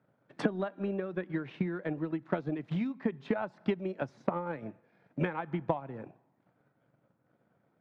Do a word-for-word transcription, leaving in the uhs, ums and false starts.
to let me know that you're here and really present. If you could just give me a sign, man, I'd be bought in.